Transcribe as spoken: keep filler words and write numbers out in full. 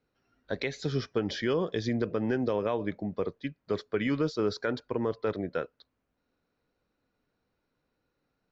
Aquesta suspensió és independent del gaudi compartit dels períodes de descans per maternitat.